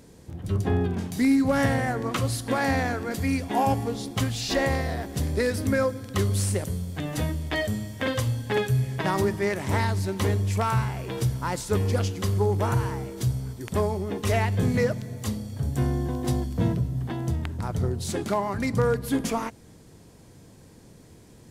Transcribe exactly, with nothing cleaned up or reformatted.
Beware of a square if he offers to share his milk you sip. Now if it hasn't been tried, I suggest you provide your own catnip. I've heard some corny birds who try